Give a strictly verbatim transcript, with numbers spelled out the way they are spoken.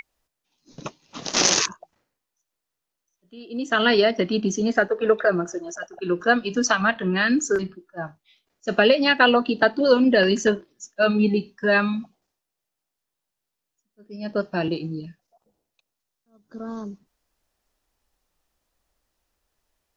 Jadi ini salah ya, jadi di sini satu kilogram maksudnya, satu kilogram itu sama dengan seribu gram. Sebaliknya kalau kita turun dari miligram, sepertinya terbalik ini ya. Gram.